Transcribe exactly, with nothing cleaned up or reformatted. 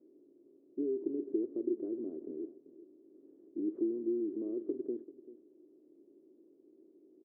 E eu comecei a fabricar as máquinas. E fui um dos maiores fabricantes